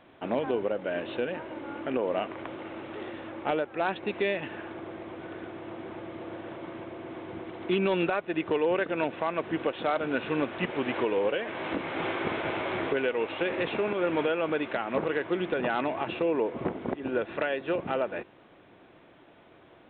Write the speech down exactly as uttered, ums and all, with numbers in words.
No, dovrebbe essere. Allora, alle plastiche inondate di colore che non fanno più passare nessun tipo di colore, quelle rosse, e sono del modello americano, perché quello italiano ha solo il fregio alla destra.